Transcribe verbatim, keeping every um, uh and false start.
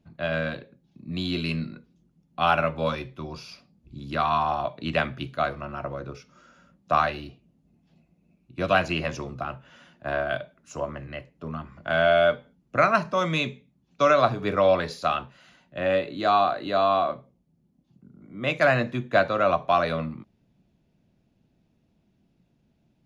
äh, Niilin arvoitus ja idän pikajunan arvoitus tai jotain siihen suuntaan äh, suomennettuna. Äh, Branagh toimii todella hyvin roolissaan äh, ja, ja meikäläinen tykkää todella paljon